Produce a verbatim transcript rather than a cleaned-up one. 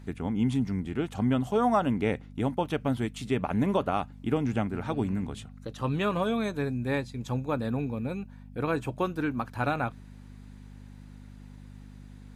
좀 임신 중지를 전면 허용하는 게 이 헌법재판소의 취지에 맞는 거다 이런 주장들을 하고 있는 거죠. 그러니까 전면 허용해야 되는데 지금 정부가 내놓은 거는 여러 가지 조건들을 막 달아놨고